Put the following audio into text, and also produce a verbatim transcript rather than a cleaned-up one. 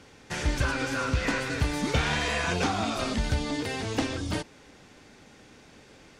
Man up!